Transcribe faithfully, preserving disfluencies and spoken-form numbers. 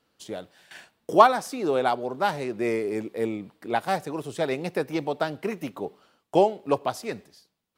social. ¿Cuál ha sido el abordaje de el, el, la Caja de Seguro Social en este tiempo tan crítico con los pacientes?